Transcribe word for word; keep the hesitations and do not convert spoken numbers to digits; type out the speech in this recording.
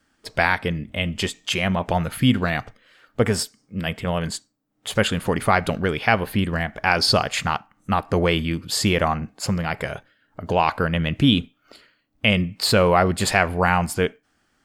back and, and just jam up on the feed ramp, because nineteen elevens, especially in forty-five, don't really have a feed ramp as such, not not the way you see it on something like a, a Glock or an M and P. And so I would just have rounds that